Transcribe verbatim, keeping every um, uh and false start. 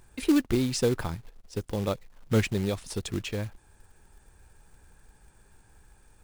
"If you would be so kind," said Thorndyke, motioning the officer to a chair.